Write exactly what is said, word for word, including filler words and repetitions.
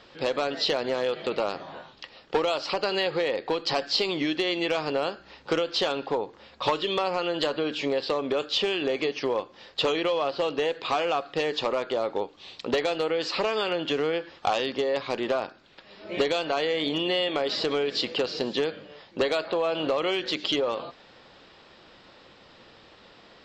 배반치 아니하였도다. 보라, 사단의 회 곧 자칭 유대인이라 하나 그렇지 않고 거짓말하는 자들 중에서 며칠 내게 주어 저희로 와서 내 발 앞에 절하게 하고 내가 너를 사랑하는 줄을 알게 하리라. 내가 나의 인내의 말씀을 지켰은즉 내가 또한 너를 지키어